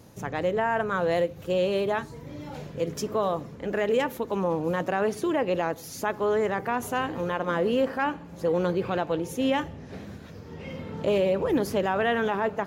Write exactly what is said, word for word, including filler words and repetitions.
Sacar el arma, ver qué era. El chico, en realidad fue como una travesura que la sacó de la casa, un arma vieja, según nos dijo la policía. Eh, bueno, se labraron las actas